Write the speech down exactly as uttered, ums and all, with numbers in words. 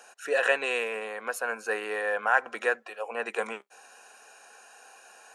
في اغاني مثلا زي معاك بجد، الاغنيه دي جميله.